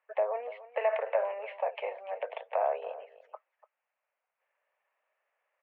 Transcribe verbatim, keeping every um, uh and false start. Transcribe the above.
de la protagonista, que es muy retratada bien.